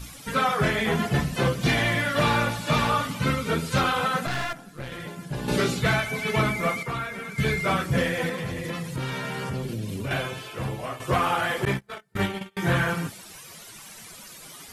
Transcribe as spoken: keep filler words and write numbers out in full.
Our aim, so cheer us on through the sun and rain. Saskatchewan Rough Riders is our name. Let's show our pride in the green and